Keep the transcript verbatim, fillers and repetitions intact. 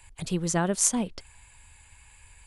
and he was out of sight.